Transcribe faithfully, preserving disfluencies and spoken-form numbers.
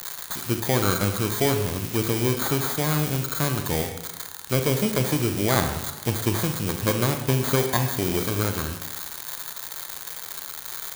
the corner of her forehead with a look so sly and comical that I think I should have laughed if the sentiment had not been so awfully irreverent.